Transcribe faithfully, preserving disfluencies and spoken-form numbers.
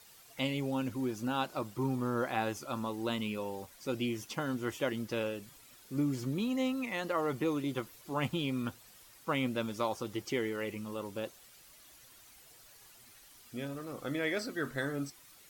anyone who is not a boomer as a millennial. So these terms are starting to lose meaning, and our ability to frame frame them is also deteriorating a little bit. Yeah, I don't know. I mean, I guess if your parents